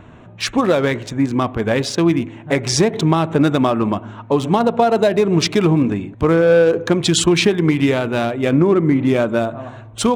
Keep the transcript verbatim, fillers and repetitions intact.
شپږ راویا کې چې دې زما پیدایش شوی دي اگزیکټ ما ته نه ده معلومه او زما دپاره دا ډېر مشکل هم دی پر کوم چې سوشل میډیا ده یا نور میډیا ده څوک